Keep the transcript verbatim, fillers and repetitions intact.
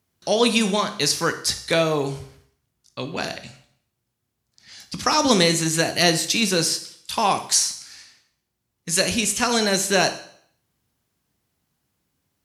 All you want is for it to go away. The problem is, is that as Jesus talks, is that he's telling us that